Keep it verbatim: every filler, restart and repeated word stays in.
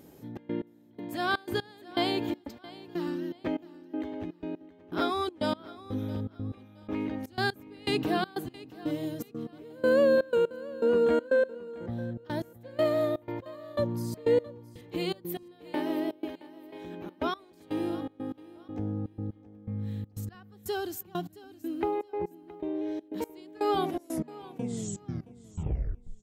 doesn't make it right. Oh no, just because it is you, I still want you here tonight. I want you, slap it to the sky, to the sky. I see through all the